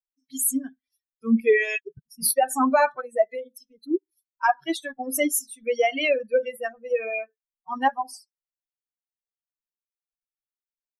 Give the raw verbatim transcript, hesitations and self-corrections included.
piscine. Donc, euh, c'est super sympa pour les apéritifs et tout. Après, je te conseille, si tu veux y aller, euh, de réserver euh, en avance.